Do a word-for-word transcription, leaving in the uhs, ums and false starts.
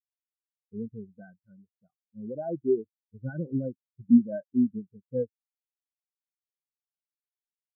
The winter is a bad time to shop. Now, what I do is I don't like to be that agent that says,